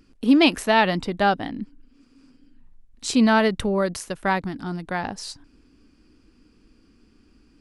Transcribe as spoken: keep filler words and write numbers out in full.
He makes that into dubbin. She nodded towards the fragment on the grass.